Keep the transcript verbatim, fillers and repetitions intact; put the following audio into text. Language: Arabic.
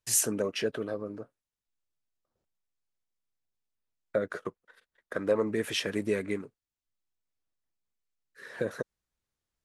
السندوتشات والهبل ده. فاكره. كان دايما بيقفش شريد يعجنه.